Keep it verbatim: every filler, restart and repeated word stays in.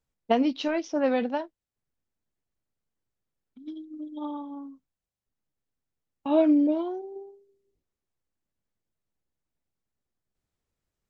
¿Te han dicho eso de verdad? No. Oh, no.